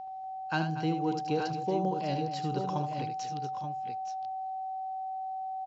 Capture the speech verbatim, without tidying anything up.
and they would get a formal end to the conflict.